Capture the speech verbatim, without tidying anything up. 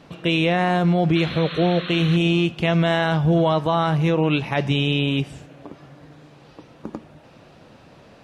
القيام بحقوقه كما هو ظاهر الحديث.